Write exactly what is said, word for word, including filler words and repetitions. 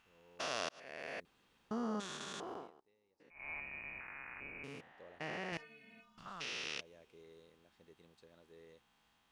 Ya que la gente tiene muchas ganas de,